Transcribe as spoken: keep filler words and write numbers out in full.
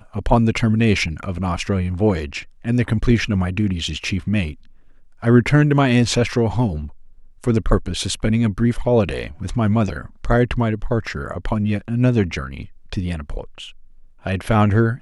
upon the termination of an Australian voyage and the completion of my duties as chief mate, I returned to my ancestral home for the purpose of spending a brief holiday with my mother prior to my departure upon yet another journey to the Antipodes. I had found her